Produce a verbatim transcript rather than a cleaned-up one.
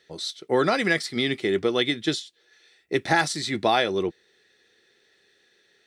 almost, or not even excommunicated, but like it just, it passes you by a little.